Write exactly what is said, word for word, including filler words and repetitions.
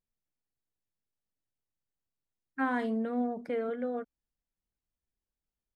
Ay, no, qué dolor.